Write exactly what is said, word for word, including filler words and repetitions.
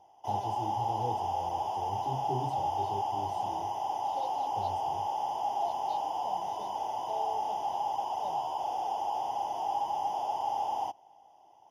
那就是他们会怎么怎么去铺陈这些故事，这样子。